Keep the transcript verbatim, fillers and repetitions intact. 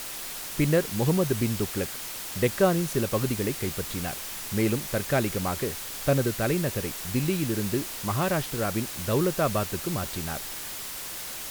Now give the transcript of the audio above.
பின்னர் முஹம்மது பின் துக்ளக் டெக்காணின் சில பகுதிகளை கைப்பற்றினார், மேலும் தற்காலிகமாக தனது தலைநகரை தில்லியிலிருந்து மகாராஷ்டிராவின் தௌலதாபாத்துக்கு மாற்றினார்.